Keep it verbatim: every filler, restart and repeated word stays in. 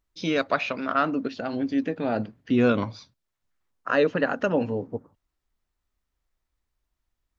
que apaixonado, gostava muito de teclado, piano. Aí eu falei, ah, tá bom, vou, vou.